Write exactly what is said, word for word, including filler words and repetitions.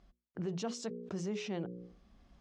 the juxtaposition